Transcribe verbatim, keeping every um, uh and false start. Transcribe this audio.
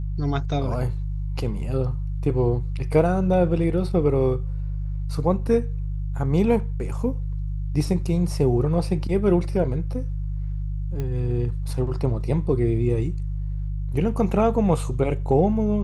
Nomás está ahora. Ay, qué miedo. Tipo, es que ahora anda peligroso, pero suponte, a mí los espejos dicen que es inseguro no sé qué, pero últimamente, eh, o sea, el último tiempo que viví ahí, yo lo encontraba como súper cómodo.